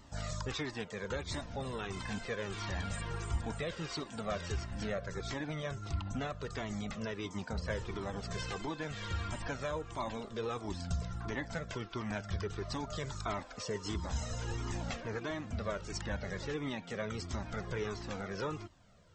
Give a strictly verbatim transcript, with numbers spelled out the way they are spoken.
Эфірзе перадача онлайн-канферэнцыя. У пятніцу двадцать девятого чэрвеня на пытанні наведнікаў сайту Беларускай свабоды адказаў Павел Белавуз, дырэктар культурнай адкрытай пляцоўкі «Арт-сядзіба». Нагадаем, двадцать пятого чэрвеня кіраўніцтва прадпрыемства «Гарызонт»